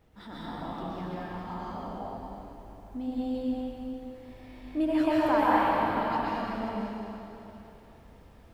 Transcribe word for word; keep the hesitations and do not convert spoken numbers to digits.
ไม่ไม่ได้เข้าใจ